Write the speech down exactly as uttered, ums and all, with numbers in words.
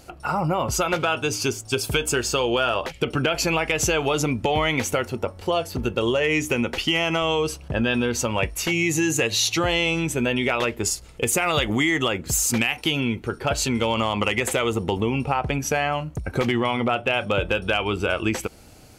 I don't know, something about this just, just fits her so well. The production, like I said, wasn't boring. It starts with the plucks, with the delays, then the pianos, and then there's some like teases as strings, and then you got like this, it sounded like weird like smacking percussion going on, but I guess that was a balloon popping sound. I could be wrong about that, but that, that was at least the